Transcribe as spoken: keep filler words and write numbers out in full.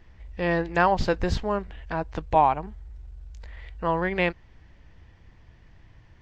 And now I'll set this one at the bottom, and I'll rename